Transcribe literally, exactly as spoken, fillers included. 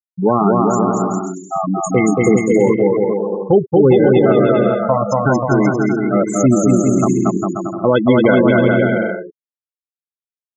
One, um, same thing for hopefully uh, cross country uh, season. How about you guys?